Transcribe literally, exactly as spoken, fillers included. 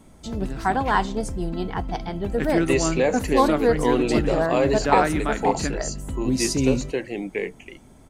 with cartilaginous union at the end of the ribs. This left him with only the iris of forces, who disgusted him greatly.